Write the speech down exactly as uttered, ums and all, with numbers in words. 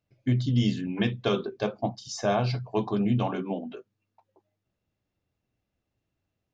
utilise une méthode d'apprentissage reconnue dans le monde.